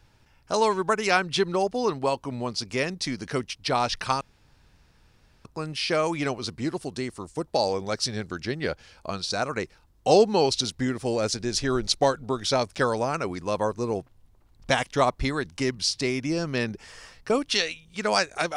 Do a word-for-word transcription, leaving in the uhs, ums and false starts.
Hello everybody, I'm Jim Noble and welcome once again to the Coach Josh Conklin Show. You know, it was a beautiful day for football in Lexington, Virginia on Saturday. Almost as beautiful as it is here in Spartanburg, South Carolina. We love our little backdrop here at Gibbs Stadium. And Coach, uh, you know, I, I've